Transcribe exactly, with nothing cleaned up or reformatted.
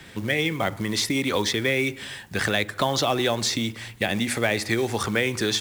mee, maar het ministerie, O C W, de Gelijke Kansen Alliantie, ja, en die verwijst heel veel gemeentes